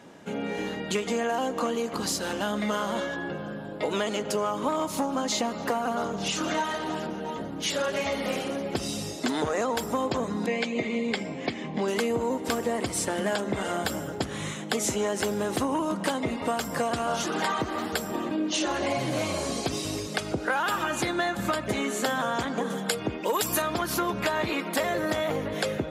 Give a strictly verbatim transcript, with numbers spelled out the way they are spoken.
Jiji lako liko salama, umenitoa hofu mashaka. Moyo upo Bombay, mwili upo Dar es Salaam, hisia zimevuka mipaka. Raha zimefatizana, utamu sukari tele.